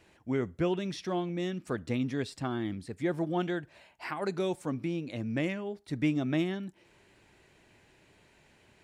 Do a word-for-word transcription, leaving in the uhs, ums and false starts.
We're building strong men for dangerous times. If you ever wondered how to go from being a male to being a man,